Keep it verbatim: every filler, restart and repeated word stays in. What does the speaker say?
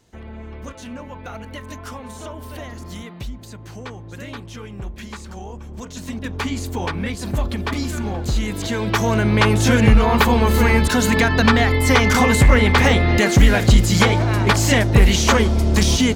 What you know about a death that comes so fast? Yeah, peeps are poor, but they ain't joining no Peace Corps. What you think they're peace for? Makes them fucking beast more. Kids killing corner mains, turning on former friends, cause they got the Mac ten, color spray and paint. That's real life G T A, except that it's straight. The shit